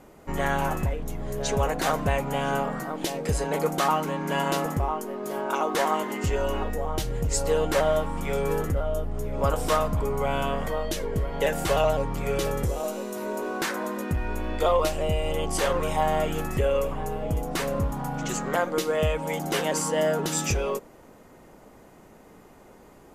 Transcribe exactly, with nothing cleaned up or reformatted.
now. She wanna come back now, cause a nigga ballin' now. I wanted you, still love you. Wanna fuck around, then fuck you. Go ahead and tell me how you do. Just remember everything I said was true.